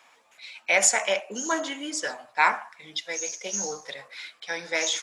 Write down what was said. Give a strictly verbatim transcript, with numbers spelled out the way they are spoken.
Essa é uma divisão, tá? A gente vai ver que tem outra, que ao invés de